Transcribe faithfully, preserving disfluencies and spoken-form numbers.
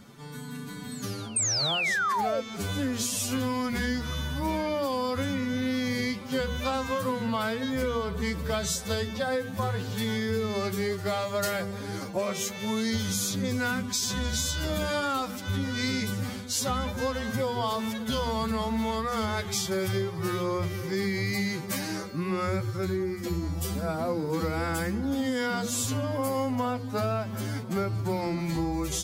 Ας κρατήσουν οι χώροι και θα βρούμε αλλιώτικα στεκιά υπαρχιώτικα βρε, ώσπου η σύναξη αυτή σαν χωριό αυτόνομο να ξεδιπλωθεί μέχρι τα ουράνια σώματα με πόμπους